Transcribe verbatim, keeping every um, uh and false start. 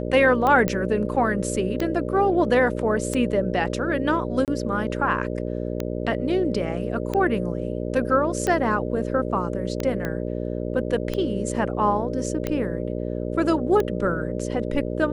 They are larger than corn seed, and the girl will therefore see them better and not lose my track." At noonday, accordingly, the girl set out with her father's dinner, but the peas had all disappeared, for the wood birds had picked them